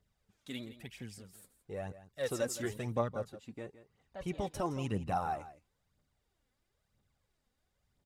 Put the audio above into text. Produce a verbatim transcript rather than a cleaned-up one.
getting pictures of. Yeah. So that's your thing, Barb. That's what you get. That's People tell me to die.